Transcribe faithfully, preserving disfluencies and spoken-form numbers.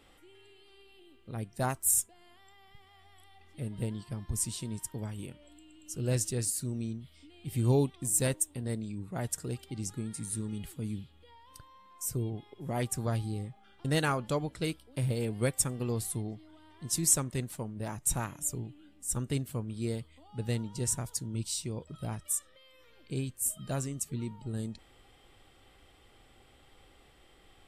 like that, and then you can position it over here. So let's just zoom in. If you hold Z and then you right click, it is going to zoom in for you. So right over here, and then I'll double click a rectangle or so and choose something from the attire. So something from here, but then you just have to make sure that it doesn't really blend.